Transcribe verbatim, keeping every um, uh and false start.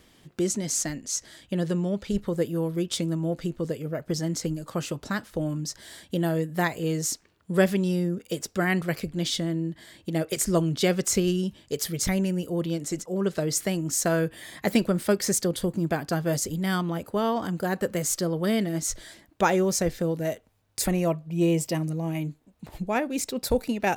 business sense. You know, the more people that you're reaching, the more people that you're representing across your platforms, you know, that is revenue, it's brand recognition, you know, it's longevity, it's retaining the audience, it's all of those things. So I think when folks are still talking about diversity now, I'm like, well, I'm glad that there's still awareness, but I also feel that twenty odd years down the line, why are we still talking about